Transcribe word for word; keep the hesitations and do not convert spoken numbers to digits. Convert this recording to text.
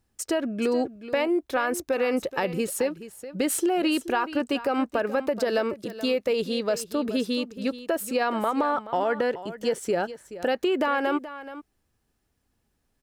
mister glue pen transparent adhesive, Bisleri प्राकृतिकं पर्वतजलम् इत्येतैः वस्तुभिः युक्तस्य मम आर्डर् इत्यस्य प्रतिदानं